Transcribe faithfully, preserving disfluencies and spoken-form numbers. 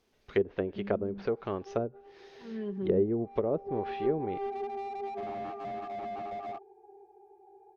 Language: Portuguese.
Porque eles têm que ir cada um ir pro seu canto, sabe? Uhum. E aí o próximo filme...